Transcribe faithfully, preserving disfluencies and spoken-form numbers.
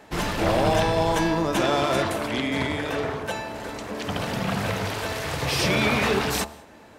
On that field, shields